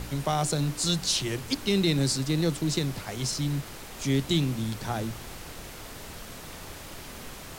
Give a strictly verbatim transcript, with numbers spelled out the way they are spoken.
发生之前一点点的时间，就出现台新决定离开。